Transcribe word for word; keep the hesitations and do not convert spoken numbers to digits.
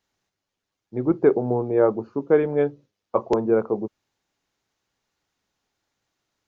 Ni gute umuntu yagushuka rimwe akongera akagushuka kabiri?.